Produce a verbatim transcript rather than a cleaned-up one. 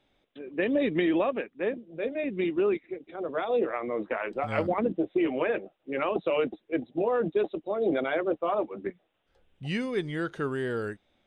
they made me love it. They they made me really kind of rally around those guys. I, yeah. I wanted to see them win, you know. So it's it's more disappointing than I ever thought it would be. You in your career,